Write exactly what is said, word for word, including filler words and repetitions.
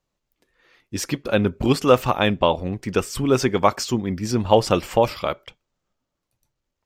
Es gibt eine Brüsseler Vereinbarung, die das zulässige Wachstum in diesem Haushalt vorschreibt.